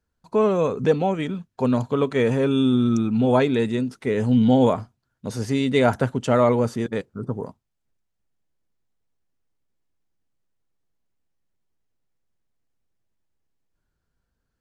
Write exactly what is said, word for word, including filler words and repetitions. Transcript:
Conozco de móvil, conozco lo que es el Mobile Legends, que es un MOBA. No sé si llegaste a escuchar o algo así de, de este juego.